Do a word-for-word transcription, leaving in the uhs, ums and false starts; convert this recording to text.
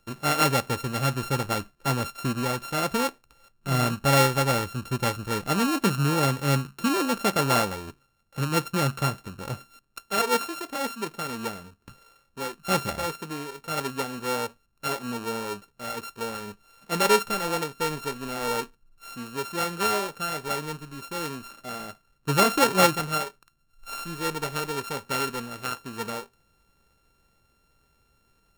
I, I get this, and it had this sort of like almost two D art style to it. Um, but I was like, oh, it was from two thousand three. I'm looking at this new one, and Kino looks like a lolly, and it makes me uncomfortable. Uh, well, she's supposed to be kind of young. Like, she's okay. supposed to be kind of a young girl out in the world, uh, exploring. And that is kind of one of the things that, you know, like, she's this young girl kind of running into these things. Uh, there's also, like, somehow she's able to handle herself better than, like, half these adult